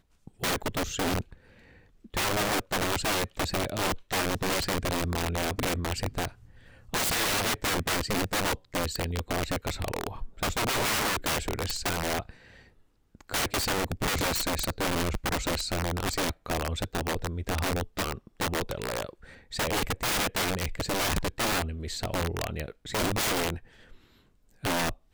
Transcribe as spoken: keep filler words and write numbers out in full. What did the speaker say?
vaikutus siihen työharjoitteluun on se, että se auttaa niin jäsentelemään ja viemään sitä asiaa eteenpäin siihen tavoitteeseen, joka asiakas haluaa. Se on vähän lyhykäisyydessään ja kaikissa niin prosesseissa, työharjoitusprosesseissa, niin asiakkaalla on se tavoite, mitä halutaan tavoitella. Ja se ehkä tiedetään ehkä se lähtötilanne, missä ollaan. Ja siellä väliin